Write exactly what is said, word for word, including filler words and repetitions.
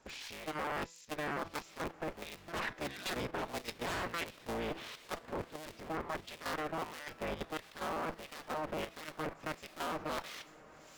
riuscire a essere abbastanza parte il cibo quotidiano in cui appunto non si può mangiare roba dei mercati, dove qualsiasi cosa